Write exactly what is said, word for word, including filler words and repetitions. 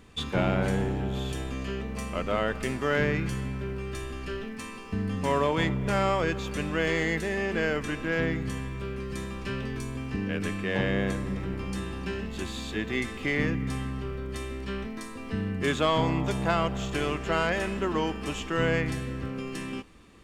Skies are dark and gray. For a week now it's been raining every day. And the Kansas City kid is on the couch still trying to rope a stray.